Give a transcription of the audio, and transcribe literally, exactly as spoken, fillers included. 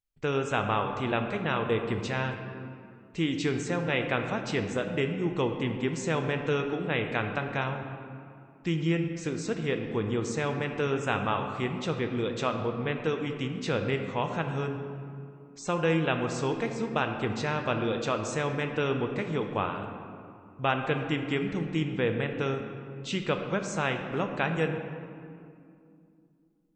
Tờ giả mạo thì làm cách nào để kiểm tra? Thị trường ét e o ngày càng phát triển dẫn đến nhu cầu tìm kiếm ét e o mentor cũng ngày càng tăng cao. Tuy nhiên, sự xuất hiện của nhiều ét e o mentor giả mạo khiến cho việc lựa chọn một mentor uy tín trở nên khó khăn hơn. Sau đây là một số cách giúp bạn kiểm tra và lựa chọn ét e o mentor một cách hiệu quả. Bạn cần tìm kiếm thông tin về mentor, truy cập website, blog cá nhân.